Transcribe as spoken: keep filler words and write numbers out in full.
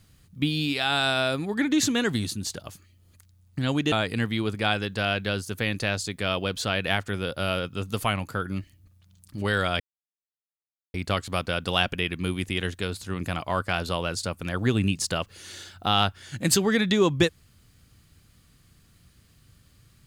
be uh, we're going to do some interviews and stuff. You know, we did an uh, interview with a guy that uh, does the fantastic uh, website After the, uh, the the Final Curtain, where uh, he talks about uh, dilapidated movie theaters, goes through and kind of archives all that stuff in there. Really neat stuff. Uh, and so we're going to do a bit